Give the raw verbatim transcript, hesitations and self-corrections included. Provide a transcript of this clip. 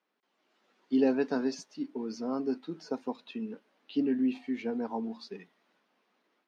Il avait investi aux Indes toute sa fortune, qui ne lui fut jamais remboursée.